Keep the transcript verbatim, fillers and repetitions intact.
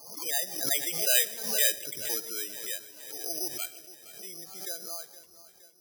Yeah, amazing. So, yeah, looking forward to the, yeah, all, all the match. Even if you don't like